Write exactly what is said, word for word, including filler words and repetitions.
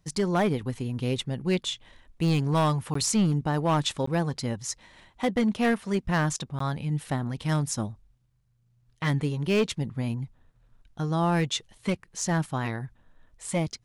was delighted with the engagement which, being long foreseen by watchful relatives, had been carefully passed upon in family council. And the engagement ring, a large, thick sapphire, set